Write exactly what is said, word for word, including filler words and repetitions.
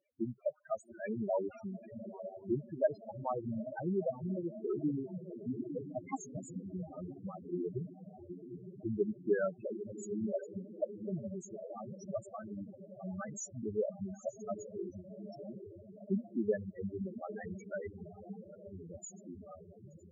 im Podcast reinlauschen und vielleicht auch mal die eine oder andere Folge, die ich vielleicht verpasst hast, mal hören. Und wenn ich dir vielleicht erzählen lasse, was man am meisten gehört hat, und wir werden Ende nochmal einsteigen in das Thema.